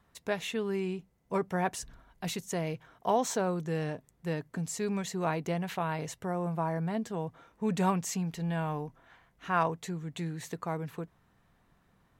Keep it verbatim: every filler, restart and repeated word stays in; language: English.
especially, or perhaps I should say, also the the consumers who identify as pro-environmental who don't seem to know how to reduce the carbon footprint.